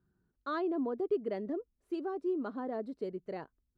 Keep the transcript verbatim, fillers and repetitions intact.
ఆయన మొదటి గ్రంథం శివాజీ మహారాజు చరిత్ర.